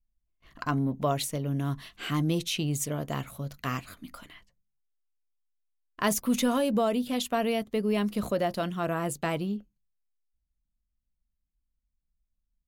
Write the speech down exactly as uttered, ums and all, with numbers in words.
اما بارسلونا همه چیز را در خود غرق می‌کند. از کوچه‌های باریکش برایت بگویم که خودت آنها را از بری؟